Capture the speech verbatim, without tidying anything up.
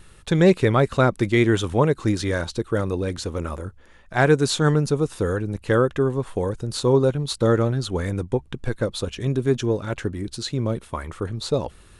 To make him, I clapped the gaiters of one ecclesiastic round the legs of another, added the sermons of a third and the character of a fourth, and so let him start on his way in the book to pick up such individual attributes as he might find for himself.